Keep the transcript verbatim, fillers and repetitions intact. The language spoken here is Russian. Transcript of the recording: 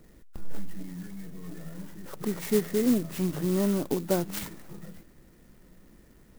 включи фильм джентльмены удачи